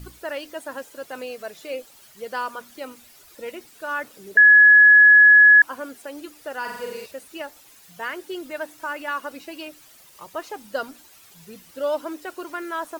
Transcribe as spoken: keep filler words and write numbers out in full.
उत्तरैकसहस्रतमे वर्षे यदा मह्यं क्रेडिट् कार्ड् अहं संयुक्तराज्यदेशस्य ब्याङ्किङ्ग् व्यवस्थायाः विषये अपशब्दं विद्रोहं च कुर्वन् आसम्।